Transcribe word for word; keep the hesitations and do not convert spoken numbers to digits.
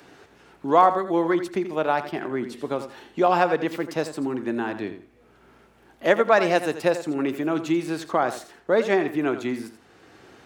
Robert will reach people that I can't reach because you all have a different testimony than I do. Everybody has a testimony. If you know Jesus Christ, raise your hand if you know Jesus.